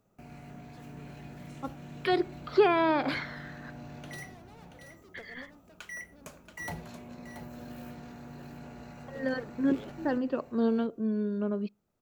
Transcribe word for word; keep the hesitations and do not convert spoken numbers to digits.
Ma perché? Allora, non farmi troppo, non ho, non ho visto.